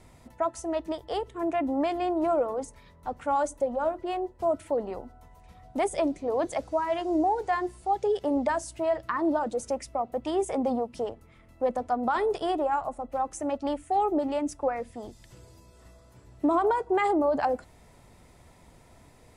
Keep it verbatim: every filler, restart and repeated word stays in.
approximately eight hundred million euros across the European portfolio. This includes acquiring more than forty industrial and logistics properties in the U K, with a combined area of approximately four million square feet. Mohammed Mahmoud Al